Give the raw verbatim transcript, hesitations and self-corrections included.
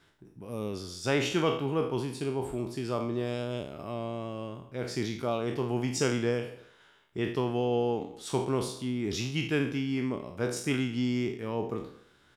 Zajišťovat tuhle pozici nebo funkci za mě, jak si říkal, je to o více lidech, je to o schopnosti řídit ten tým, vést ty lidi, jo,